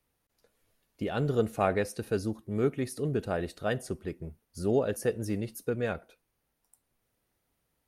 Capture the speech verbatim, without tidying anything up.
Die anderen Fahrgäste versuchten möglichst unbeteiligt dreinzublicken, so als hätten sie nichts bemerkt.